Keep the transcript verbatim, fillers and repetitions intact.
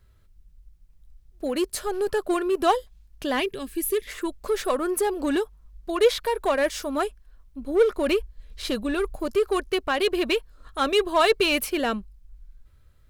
পরিচ্ছন্নতা কর্মী দল ক্লায়েন্ট অফিসের সূক্ষ্ম সরঞ্জামগুলো পরিষ্কার করার সময় ভুল করে সেগুলোর ক্ষতি করতে পারে ভেবে আমি ভয় পেয়েছিলাম।